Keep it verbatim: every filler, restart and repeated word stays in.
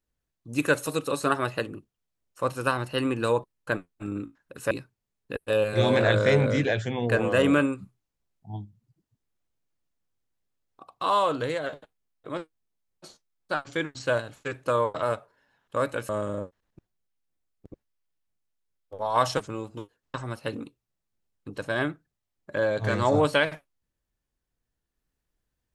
دي كانت فترة أصلا أحمد حلمي. فترة أحمد حلمي اللي هو كان فيها. اللي هو من ألفين دي ل آه ألفين و... كان دايما اه اللي هي مثلا ألفين وستة ألفين وستة بقى لغاية ألفين وعشرة ألفين واثناشر أحمد حلمي. أنت فاهم؟ آه كان ايوه هو فاهم. ساعتها